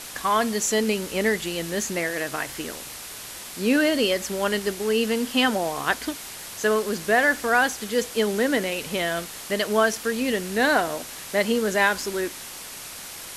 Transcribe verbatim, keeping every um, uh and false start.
condescending energy in this narrative, I feel. You idiots wanted to believe in Camelot, so it was better for us to just eliminate him than it was for you to know that he was absolute